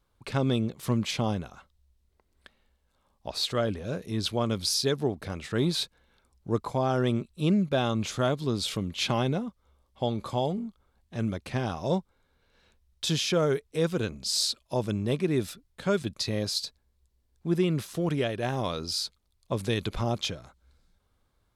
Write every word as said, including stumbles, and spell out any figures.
coming from China. Australia is one of several countries requiring inbound travellers from China, Hong Kong and Macau to show evidence of a negative COVID test within forty-eight hours of their departure.